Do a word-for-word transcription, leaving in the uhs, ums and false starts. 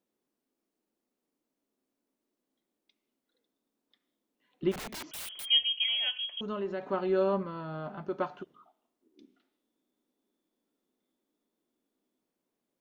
Les guppies, ou dans les aquariums, euh, un peu partout.